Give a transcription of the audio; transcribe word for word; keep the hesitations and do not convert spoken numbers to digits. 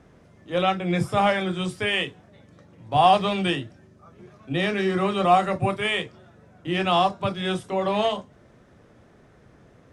ఇలాంటి నిస్సహాయాలను చూస్తే బాధ ఉంది. నేను ఈరోజు రాకపోతే ఈయన ఆత్మహత్య చేసుకోవడం